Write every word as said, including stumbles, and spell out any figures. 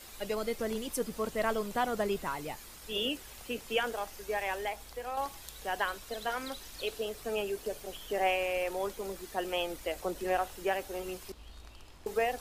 Abbiamo detto all'inizio ti porterà lontano dall'Italia. Sì, sì, sì, andrò a studiare all'estero, cioè ad Amsterdam, e penso mi aiuti a crescere molto musicalmente. Continuerò a studiare con il mio youtuber,